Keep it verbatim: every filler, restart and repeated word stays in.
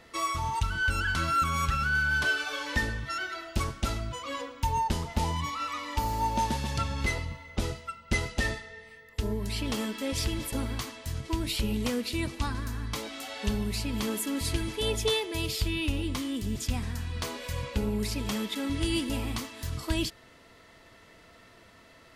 五十六个星座，五十六枝花，五十六族兄弟姐妹是一家，五十六种语言会。